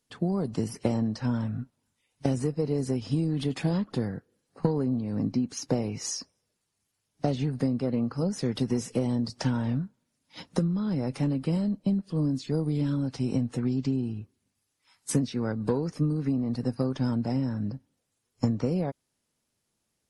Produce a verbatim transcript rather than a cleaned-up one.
toward this end time, as if it is a huge attractor pulling you in deep space. As you've been getting closer to this end time, the Maya can again influence your reality in three D, since you are both moving into the photon band, and they are